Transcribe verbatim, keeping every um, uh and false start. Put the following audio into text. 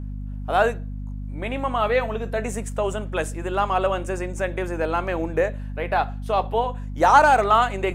அதாவது மினிமமாவே உங்களுக்கு thirty six thousand plus இதெல்லாம் அலவன்சஸ் இன்சென்டிவ்ஸ் இதெல்லாமே உண்டு ரைட்டா சோ அப்போ யார் யாரெல்லாம் இந்த